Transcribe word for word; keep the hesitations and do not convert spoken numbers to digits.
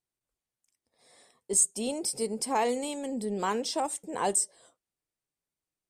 Es dient den teilnehmenden Mannschaften als